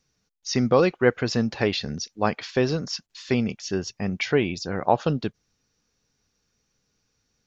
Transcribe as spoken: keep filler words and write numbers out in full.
Symbolic representations, like pheasants, phoenixes, and trees, are often depicted.